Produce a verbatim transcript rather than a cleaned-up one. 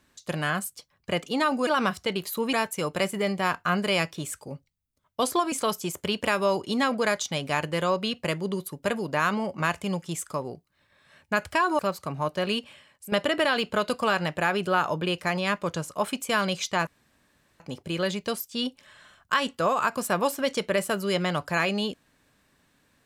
štrnásť pred inauguráciou ma vtedy v súvislosti prezidenta Andreja Kisku. O súvislosti s prípravou inauguračnej garderóby pre budúcu prvú dámu Martinu Kiskovú. Nad kávou v Slavskom hoteli sme preberali protokolárne pravidlá obliekania počas oficiálnych štátnych príležitostí, aj to, ako sa vo svete presadzuje meno krajiny